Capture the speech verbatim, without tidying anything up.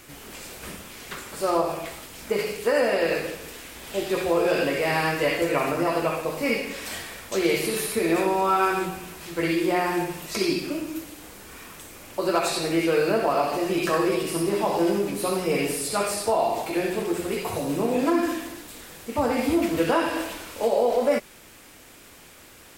Så dette holdt jo på å ødelegge det programmet de hadde lagt opp til. Og Jesus kunne jo bli sliten. Og det verste med de bønnene var at det virket jo ikke som de hadde noen som helst slags bakgrunn for hvorfor de kom noen. De bare gjorde det. Og, og, og